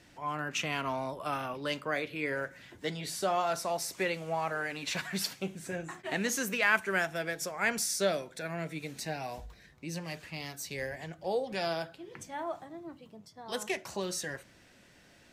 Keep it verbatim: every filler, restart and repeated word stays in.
on our channel, uh, link right here. Then you saw us all spitting water in each other's faces. And this is the aftermath of it, so I'm soaked. I don't know if you can tell. These are my pants here. And Olga... Can you tell? I don't know if you can tell. Let's get closer.